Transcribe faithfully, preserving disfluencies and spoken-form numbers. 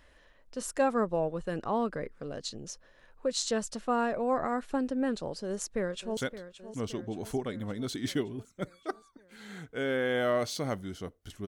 discoverable within all great religions, which justify or are fundamental to the spiritual. Sandt. Noget så på, hvor få der egentlig var inde og se showet. øh, og så har vi jo så besluttet